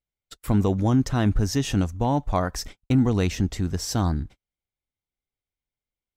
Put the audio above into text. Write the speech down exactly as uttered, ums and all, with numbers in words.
from the one-time position of ballparks in relation to the Sun.